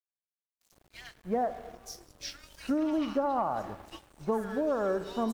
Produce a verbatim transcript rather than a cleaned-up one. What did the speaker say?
Yet, truly God, the Word from